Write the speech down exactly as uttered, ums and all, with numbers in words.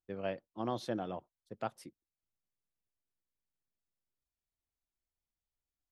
C'est vrai. On enchaîne alors. C'est parti.